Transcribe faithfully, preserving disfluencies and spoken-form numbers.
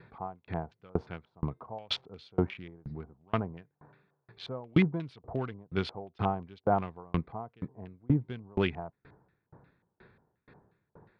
podcast does have some cost associated with running it. So we've been supporting it this whole time just out of our own pocket, and we've been really happy.